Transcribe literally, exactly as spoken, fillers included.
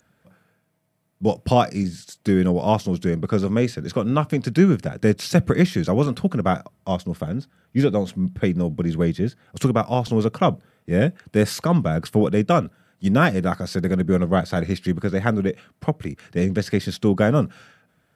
what Partey's doing or what Arsenal's doing because of Mason. It's got nothing to do with that. They're separate issues. I wasn't talking about Arsenal fans. You don't pay nobody's wages. I was talking about Arsenal as a club. Yeah, they're scumbags for what they've done. United, like I said, they're going to be on the right side of history because they handled it properly. Their investigation's still going on.